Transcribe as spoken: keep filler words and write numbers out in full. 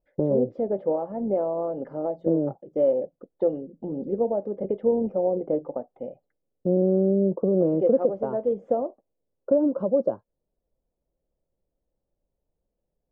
어, 종이책을 좋아하면 가가지고 가- 어, 이제 좀 음, 읽어봐도 되게 좋은 경험이 될 것 같아. 음, 그러네. 어떻게 가볼 그렇겠다. 생각이 있어? 그래, 한번 가보자.